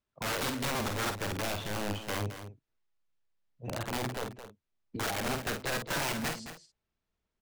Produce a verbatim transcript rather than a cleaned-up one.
هو ايه الجهد المعتل ده عشان انا مش فاهم؟ يعني انت يعني انت بتقعد تلعب بس